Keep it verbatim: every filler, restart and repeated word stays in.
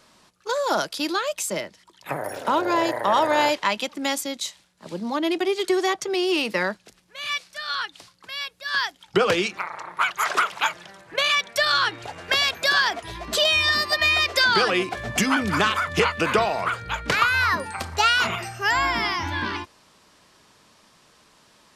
Look, he likes it. All right, all right, I get the message. I wouldn't want anybody to do that to me either. Mad dog! Mad dog! Billy! Mad dog! Mad dog! Kill the mad dog! Billy, do not hit the dog. Ow! That hurt!